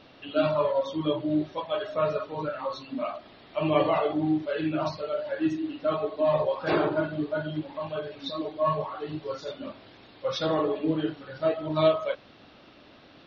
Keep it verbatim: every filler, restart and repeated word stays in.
الله ورسوله فقد فاز فوزا عظيما. أما بعد فإن أصدق الحديث كتاب الله وخير الهدي هدي محمد صلى الله عليه وسلم وشر الأمور محدثاتها